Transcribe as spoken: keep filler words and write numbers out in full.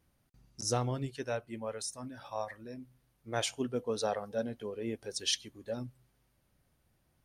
زمانی که در بیمارستان هارلم مشغول به گذراندن دورهی پزشکی بودم